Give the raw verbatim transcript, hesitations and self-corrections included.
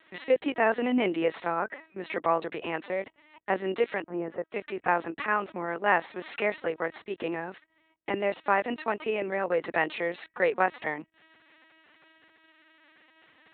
Fifty thousand in India stock, Mister Balderby answered, as indifferently as if fifty thousand pounds more or less was scarcely worth speaking of. And there's five and twenty in railway debentures, Great Western.